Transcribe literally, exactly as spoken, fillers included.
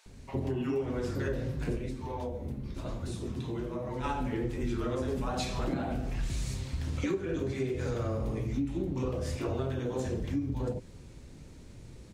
Un milione vai a sapere, preferisco a questo punto quello arrogante che ti dice una cosa in faccia magari. Io credo che uh, YouTube sia una delle cose più importanti